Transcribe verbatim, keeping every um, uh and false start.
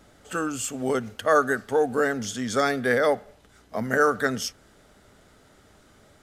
would target programs designed to help Americans